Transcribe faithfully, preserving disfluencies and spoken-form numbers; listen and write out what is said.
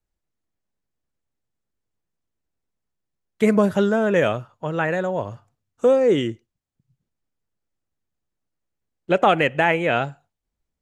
เกมบอยคัลเลอร์เลยเหรอออนไลน์ได้แล้วเหรอเฮ้ยแล้วต่อเน็ตได้งี้เหรอ